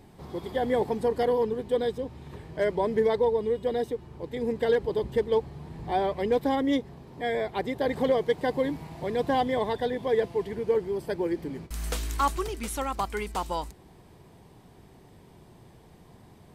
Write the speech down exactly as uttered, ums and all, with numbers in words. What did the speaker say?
গতিকে আমি অসম চৰকাৰক অনুৰোধ জনাইছোঁ, বন বিভাগক অনুৰোধ জনাইছোঁ, অতি সোনকালে পদক্ষেপ লওক। অন্যথা আমি আজি তাৰিখলৈ অপেক্ষা কৰিম, অন্যথা আমি অহাকালিৰ পৰা ইয়াত প্ৰতিৰোধৰ ব্যৱস্থা গঢ়ি তুলিম। আপুনি বিচৰা বাতৰি পাব